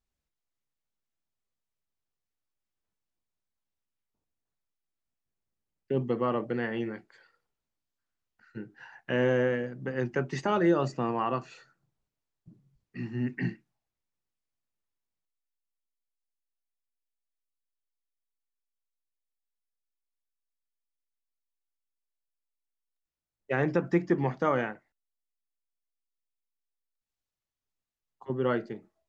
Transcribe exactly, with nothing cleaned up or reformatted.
طب بقى ربنا يعينك. آه ب... انت بتشتغل ايه اصلا؟ ما اعرفش. يعني انت بتكتب محتوى يعني؟ كوبي رايتنج.